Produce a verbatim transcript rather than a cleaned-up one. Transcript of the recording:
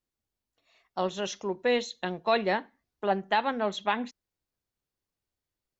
Els esclopers, en colla, plantaven els bancs